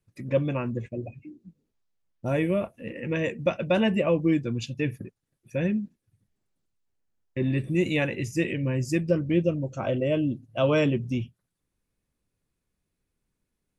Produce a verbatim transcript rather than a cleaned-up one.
بتتجمع من عند الفلاحين. ايوه، ما هي ب- بلدي او بيضه مش هتفرق، فاهم؟ الاتنين يعني، الزي... ما هي الزبده البيضه المكع... اللي هي القوالب دي.